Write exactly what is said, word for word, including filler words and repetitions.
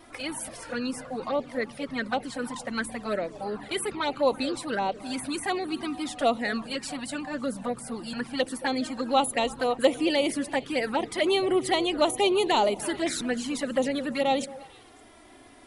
Jest w schronisku od kwietnia dwa tysiące czternastego roku. Piesek ma około pięciu lat, jest niesamowitym pieszczochem. Jak się wyciąga go z boksu i na chwilę przestanie się go głaskać, to za chwilę jest już takie warczenie, mruczenie, głaskaj mnie dalej. Co też na dzisiejsze wydarzenie wybieraliśmy